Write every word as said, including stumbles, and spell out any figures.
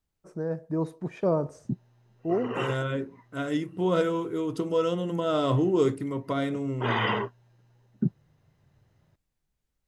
né? Deus puxantes. Ou... É, aí, porra, eu, eu tô morando numa rua que meu pai não.